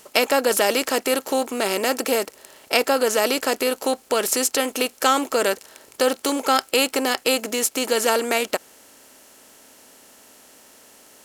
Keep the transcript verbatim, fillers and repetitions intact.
एका गजाली खातीर खूब मेहनत घेत, एका गजाली खातीर खूब पर्सिस्टंटली काम करत तर तुमकां एक ना एक दीस ती गजाल मेळटा.